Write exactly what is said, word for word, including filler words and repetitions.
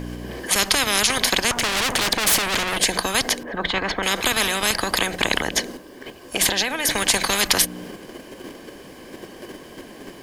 Zato je važno utvrditi je li tretman siguran i učinkovit, zbog čega smo napravili ovaj Cochrane pregled. Istraživali smo učinkovitost